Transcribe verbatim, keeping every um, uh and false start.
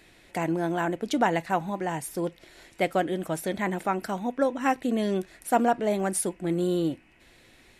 การเมืองลาวในปัจจุบันและข่าวฮอบล่าสุดแต่ก่อนอื่นขอเชิญท่านรับฟังข่าวฮอบโลกภาคที่หนึ่งสำหรับแรงวันศุกร์มื้อนี้